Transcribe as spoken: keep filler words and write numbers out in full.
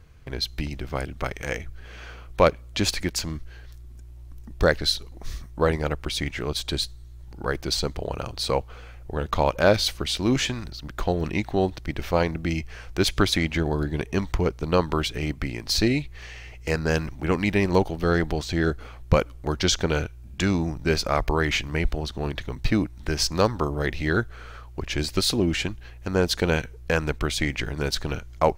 minus b divided by a. But just to get some practice writing out a procedure, let's just write this simple one out. So we're going to call it S for solution. It's going to be colon equal to be defined to be this procedure where we're going to input the numbers a, b, and c. And then we don't need any local variables here, but we're just going to do this operation. Maple is going to compute this number right here, which is the solution, and then it's going to end the procedure, and then it's going to out